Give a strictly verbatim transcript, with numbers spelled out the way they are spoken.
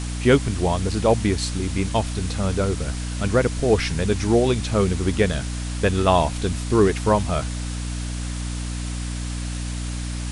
She opened one that had obviously been often turned over, and read a portion in the drawling tone of a beginner, then laughed and threw it from her.